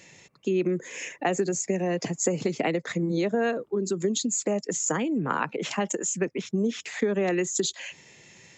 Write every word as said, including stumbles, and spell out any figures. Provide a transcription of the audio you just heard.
geben. Also das wäre tatsächlich eine Premiere und so wünschenswert es sein mag. Ich halte es wirklich nicht für realistisch,